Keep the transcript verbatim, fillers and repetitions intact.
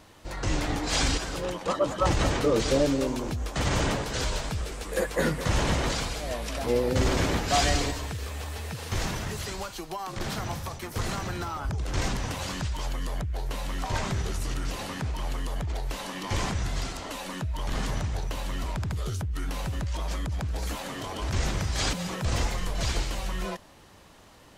Tuh, saya minum. Eh,